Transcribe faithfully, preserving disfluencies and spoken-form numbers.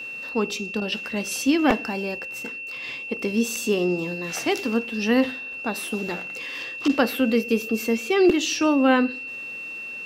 Очень тоже красивая коллекция. Это весенняя у нас. Это вот уже посуда. Ну, посуда здесь не совсем дешевая.